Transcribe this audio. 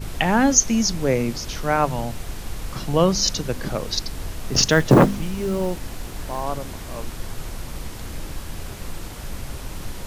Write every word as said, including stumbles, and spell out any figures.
As these waves travel close to the coast, they start to feel the bottom of